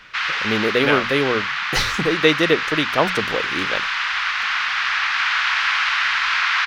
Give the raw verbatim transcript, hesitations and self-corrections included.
I mean, they, they no. were they were they, they did it pretty comfortably even.